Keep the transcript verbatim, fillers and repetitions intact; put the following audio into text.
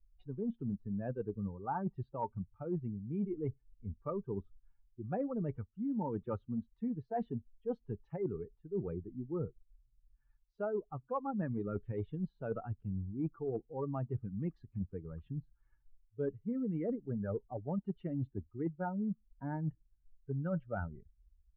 of instruments in there that are going to allow you to start composing immediately in Pro Tools. You may want to make a few more adjustments to the session just to tailor it to the way that you work. So I've got my memory locations so that I can recall all of my different mixer configurations. But here in the edit window, I want to change the grid value and the nudge value.